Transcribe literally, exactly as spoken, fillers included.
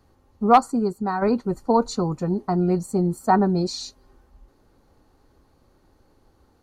Rossi is married with four children and lives in Sammamish.